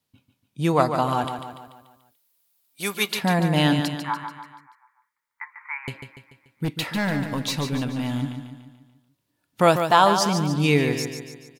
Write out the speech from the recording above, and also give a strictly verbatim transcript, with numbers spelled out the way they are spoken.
You are God. You return man to dust. Return, O children of man. For a thousand years